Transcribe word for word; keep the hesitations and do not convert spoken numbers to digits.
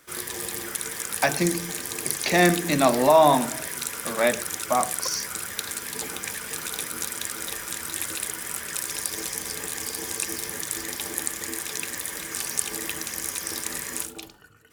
I think it came in a long red box.